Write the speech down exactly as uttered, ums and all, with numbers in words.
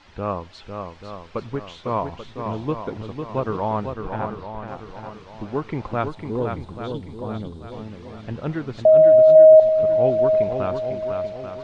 Doves, doves, doves, but which saw, in a look that was a flutter on, the working class girls, and under the, under the, under the, but all working class, all class, class.